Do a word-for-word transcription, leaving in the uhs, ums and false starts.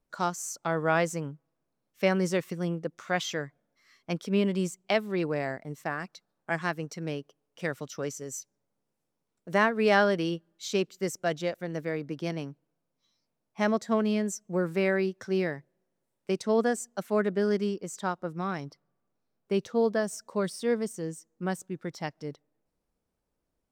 Costs are rising. Families are feeling the pressure, and communities everywhere, in fact, are having to make careful choices. That reality shaped this budget from the very beginning. Hamiltonians were very clear. They told us affordability is top of mind. They told us core services must be protected.